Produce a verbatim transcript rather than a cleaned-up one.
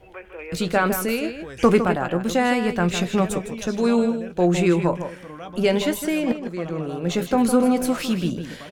Říkám si, to vypadá dobře, je tam všechno, co potřebuju, použiju ho. Jenže si neuvědomím, že v tom vzoru něco chybí.